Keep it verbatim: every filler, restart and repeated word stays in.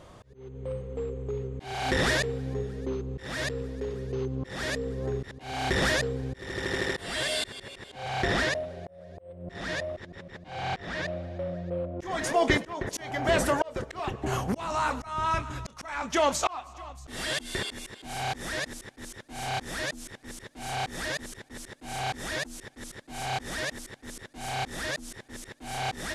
Joint smoking, dope shaking, master of the cut. While I rhyme, the crowd jumps up.